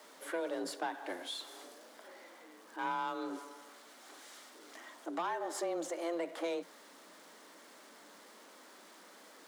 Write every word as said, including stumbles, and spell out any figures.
fruit inspectors. Um, the Bible seems to indicate